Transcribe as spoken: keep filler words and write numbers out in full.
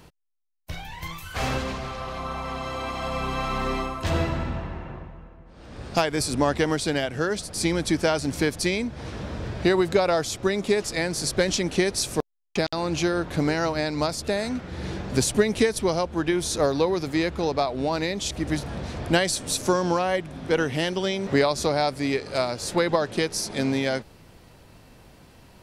Hi, this is Mark Emerson at Hurst, SEMA two thousand fifteen. Here we've got our spring kits and suspension kits for Challenger, Camaro, and Mustang. The spring kits will help reduce or lower the vehicle about one inch, give you a nice firm ride, better handling. We also have the uh, sway bar kits in the uh,